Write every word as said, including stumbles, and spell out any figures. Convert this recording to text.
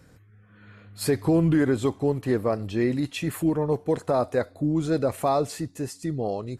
Secondo i resoconti evangelici furono portate accuse da falsi testimoni